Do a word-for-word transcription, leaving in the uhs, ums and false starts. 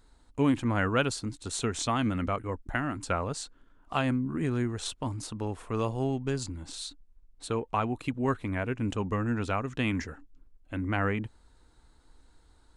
Owing to my reticence to Sir Simon about your parents, Alice, I am really responsible for the whole business. So I will keep working at it until Bernard is out of danger and married